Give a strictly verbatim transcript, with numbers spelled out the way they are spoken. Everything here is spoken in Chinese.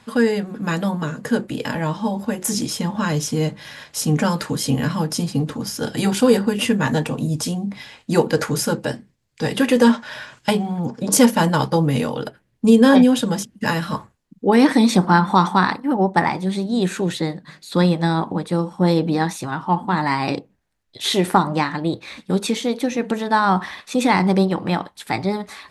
会买那种马克笔啊，然后会自己先画一些形状图形，然后进行涂色。有时候也会去买那种已经有的涂色本，对，就觉得，哎嗯，一切烦恼都没有了。你呢？你对，有什么兴趣爱好？我也很喜欢画画，因为我本来就是艺术生，所以呢，我就会比较喜欢画画来释放压力。尤其是就是不知道新西兰那边有没有，反正